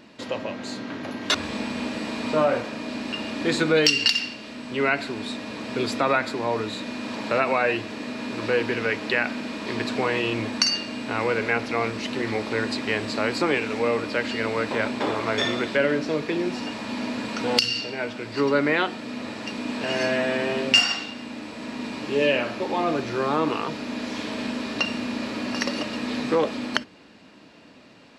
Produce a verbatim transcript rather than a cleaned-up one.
stuff ups. So this will be new axles, little stub axle holders. So that way there'll be a bit of a gap in between uh, where they're mounted on, just give me more clearance again. So it's not the end of the world, it's actually going to work out uh, maybe a little bit better in some opinions. Um, so now I'm just going to drill them out. And yeah, I've got one other drama. I've got